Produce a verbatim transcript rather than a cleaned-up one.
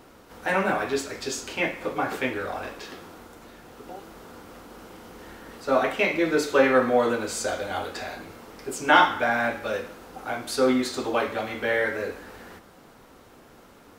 I don't know, I just, I just can't put my finger on it. So I can't give this flavor more than a seven out of ten. It's not bad, but I'm so used to the white gummy bear that